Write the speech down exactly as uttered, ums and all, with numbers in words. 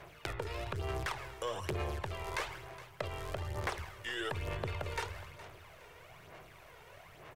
Uh. Yeah.